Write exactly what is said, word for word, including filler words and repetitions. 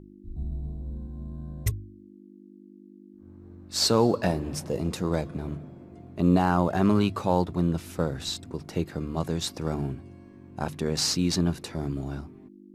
So ends the interregnum, and now Emily Kaldwin the First will take her mother's throne after a season of turmoil.